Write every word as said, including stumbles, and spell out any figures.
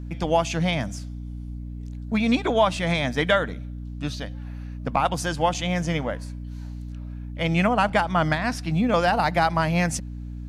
to wash your hands. Well, you need to wash your hands. They're dirty. Just say, the Bible says wash your hands anyways. And you know what? I've got my mask, and you know that. I got my hands.